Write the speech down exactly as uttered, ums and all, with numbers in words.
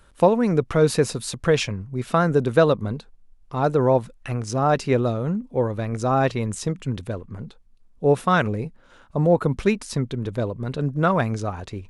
Following the process of suppression, we find the development either of anxiety alone or of anxiety and symptom development, or finally, a more complete symptom development and no anxiety,